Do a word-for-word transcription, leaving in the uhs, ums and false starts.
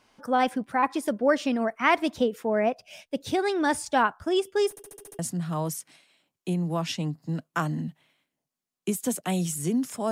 life who practice abortion or advocate for it. The killing must stop. Please, please. Das Haus in Washington an. Ist das eigentlich sinnvoll?